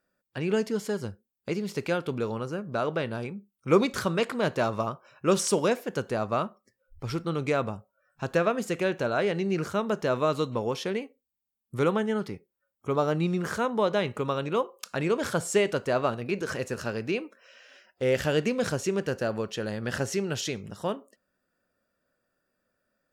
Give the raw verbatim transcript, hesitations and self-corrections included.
אני לא הייתי עושה זה. הייתי מסתכל על טובלרון הזה, בארבע עיניים, לא מתחמק מהתאווה, לא שורף את התאווה, פשוט לא נוגע בה. התאווה מסתכלת עליי, אני נלחם בתאווה הזאת בראש שלי, ולא מעניין אותי. כלומר, אני נלחם בו עדיין. כלומר, אני לא, אני לא מכסה את התאווה. נגיד, אצל חרדים, חרדים מכסים את התאוות שלהם, מכסים נשים, נכון?